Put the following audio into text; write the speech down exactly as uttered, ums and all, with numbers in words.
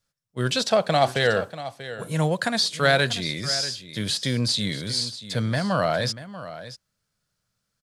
We were just talking off air, talking off air. You know, what kind of strategies, you know, what kind of strategies do students use, students use to memorize, memorize